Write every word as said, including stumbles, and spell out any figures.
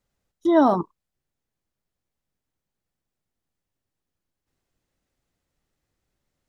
是哦。